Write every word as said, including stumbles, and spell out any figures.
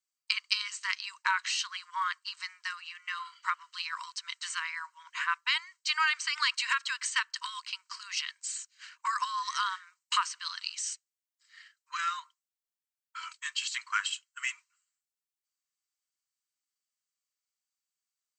it is that you actually want, even though you know probably your ultimate desire won't happen. Do you know what I'm saying? Like, do you have to accept all conclusions or all um possibilities? Well, interesting question. I mean,